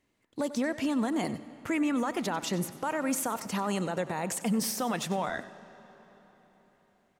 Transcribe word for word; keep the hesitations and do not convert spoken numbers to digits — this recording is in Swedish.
Like European linen, premium luggage options, buttery soft Italian leather bags, and so much more.